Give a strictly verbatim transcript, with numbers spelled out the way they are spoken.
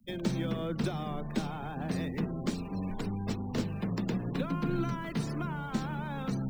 in your dark eyes. Dawnlight smile